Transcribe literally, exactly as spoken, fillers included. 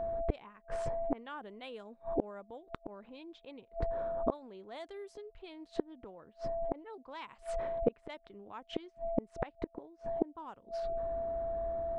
the axe, and not a nail, or a bolt, or hinge in it. Only leathers and pins to the doors, and no glass, except in watches, and spectacles, and bottles.